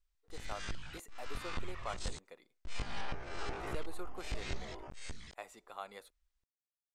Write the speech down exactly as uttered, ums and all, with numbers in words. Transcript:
के साथ इस एपिसोड के लिए पार्टनरिंग करी। इस एपिसोड को शेयर करिए। ऐसी कहानियां